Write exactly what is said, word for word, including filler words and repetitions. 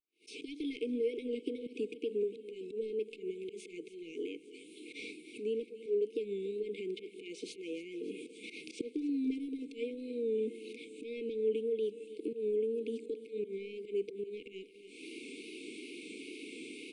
Akalain mo yun, ang laki ng matitipid mo kapag gumamit ka ng Lazada wallet. Hindi na pumulot yung one hundred pesos na yan. So kung meron tayong mga manguling-ulikot ng mga ganitong mga app,